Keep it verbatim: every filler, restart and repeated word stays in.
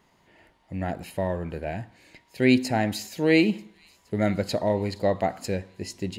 and write the four under there. three times three, remember to always go back to this digit